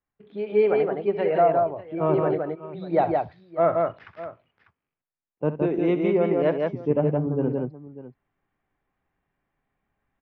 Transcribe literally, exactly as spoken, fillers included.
के भनेको के छ हेर अब के भनेको पी एक्स अ तर त्यो एबी अनि एक्स त्यो राख्नु पर्छ